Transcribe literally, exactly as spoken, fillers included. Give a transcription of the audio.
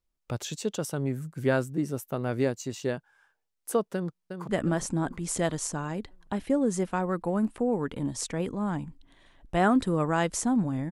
Patrzycie czasami w gwiazdy i zastanawiacie się, co ten... That must not be set aside. I feel as if I were going forward in a straight line, bound to arrive somewhere,